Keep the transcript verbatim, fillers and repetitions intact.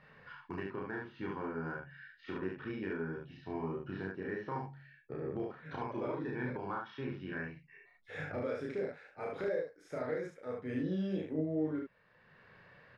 on est quand même sur, euh, sur des prix euh, qui sont euh, plus intéressants. Euh, bon, trente Ah bah euros, oui, c'est c'est même clair. bon marché, je dirais. Ah bah c'est clair. Après, ça reste un pays où